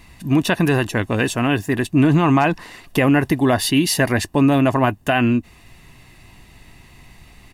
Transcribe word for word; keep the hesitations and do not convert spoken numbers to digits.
Mucha gente se ha hecho eco de eso, ¿no? Es decir, no es normal que a un artículo así se responda de una forma tan